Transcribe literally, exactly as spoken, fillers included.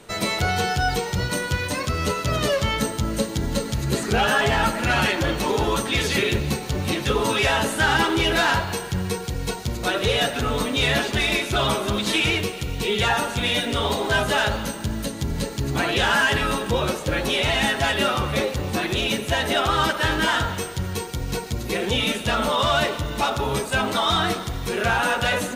С края в край мой путь лежит, иду я сам не рад. По ветру нежный сон звучит, и я взглянул назад. Моя любовь в стране далекой манит, зовет она. Вернись домой, побудь со мной, радость.